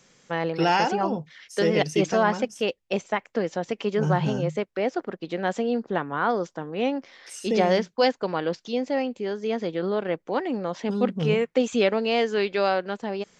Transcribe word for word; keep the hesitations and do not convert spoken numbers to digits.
de alimentación. Claro, se Entonces, eso ejercitan hace más. que, exacto, eso hace que ellos bajen Ajá, ese peso porque ellos nacen inflamados también. Y ya sí. después, como a los quince veintidós días, ellos lo reponen. No sé por Ujú. qué te hicieron eso y yo no sabía.